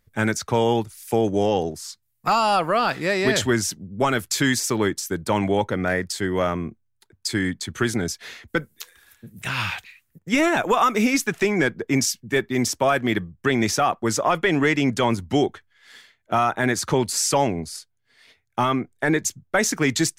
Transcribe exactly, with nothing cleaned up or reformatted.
and it's called Four Walls. Ah, right, yeah, yeah. Which was one of two salutes that Don Walker made to um to to prisoners. But God, yeah. Well, um, here's the thing that ins- that inspired me to bring this up was I've been reading Don's book, uh, and it's called Songs, um, and it's basically just